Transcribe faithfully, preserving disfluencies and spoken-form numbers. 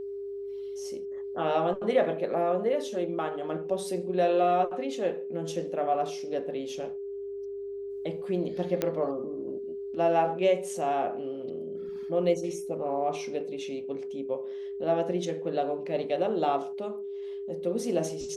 Sì. No, la lavanderia perché la lavanderia ce l'ho in bagno, ma il posto in cui la lavatrice non c'entrava l'asciugatrice. E quindi perché proprio mh, la larghezza mh, non esistono asciugatrici di quel tipo. La lavatrice è quella con carica dall'alto. Ho detto così la si